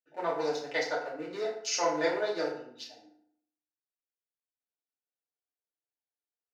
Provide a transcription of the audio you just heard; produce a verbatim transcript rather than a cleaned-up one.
conegudes d'aquesta família són l'heura i el ginseng.